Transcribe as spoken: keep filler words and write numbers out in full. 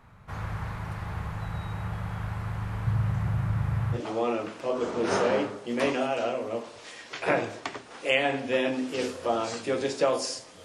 that you want to publicly say. You may not, I don't know. And then if, uh, if you'll just tell us